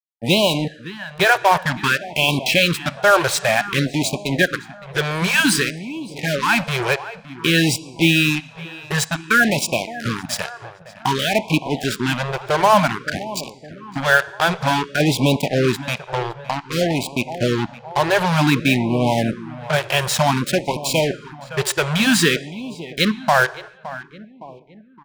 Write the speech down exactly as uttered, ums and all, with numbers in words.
Then, get up off your butt and change the thermostat and do something different. The music, how I view it, is the is the thermostat concept. A lot of people just live in the thermometer concept, where I'm cold, I was meant to always be cold, I'll always be cold, I'll never really be warm, and so on and so forth. So, it's the music, in part,